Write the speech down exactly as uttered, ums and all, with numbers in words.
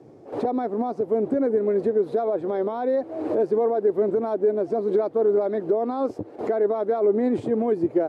Cea mai frumoasă fântână din municipiul Suceava și mai mare este vorba de fântâna din sensul giratoriu de la McDonald's, care va avea lumini și muzică.